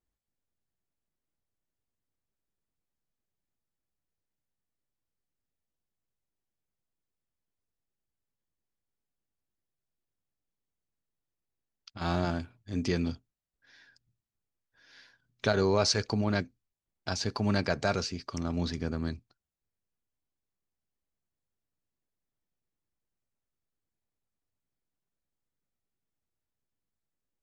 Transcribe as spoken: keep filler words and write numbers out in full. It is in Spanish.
Ah, entiendo. Claro, vos haces como una, haces como una catarsis con la música también.